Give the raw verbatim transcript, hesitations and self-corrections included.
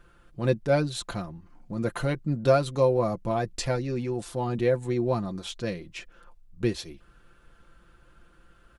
When it does come, when the curtain does go up, I tell you you'll find every one on the stage busy.